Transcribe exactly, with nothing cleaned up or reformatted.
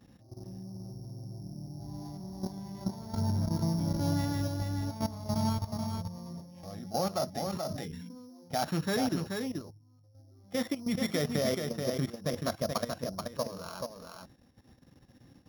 ¿Qué ha sucedido? ¿Qué ha sucedido? ¿Qué significa ese tristeza que aparece por todas?